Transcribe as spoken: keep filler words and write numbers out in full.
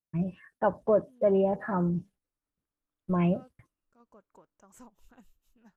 ไหมกับกฎจริยธรรมไหมก็ก็กดกดทั้งสองอันนะ